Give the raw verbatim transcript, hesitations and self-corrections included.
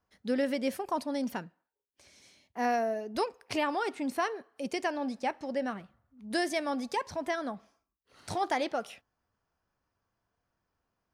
de lever des fonds quand on est une femme. Euh, donc, clairement, être une femme était un handicap pour démarrer. Deuxième handicap, trente et un ans. trente à l'époque.